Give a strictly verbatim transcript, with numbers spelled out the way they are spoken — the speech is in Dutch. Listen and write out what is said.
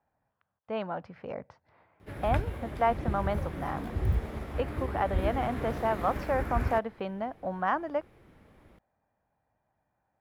demotiveert. En het blijft een momentopname. Ik vroeg Adrienne en Tessa wat ze ervan zouden vinden om maandelijks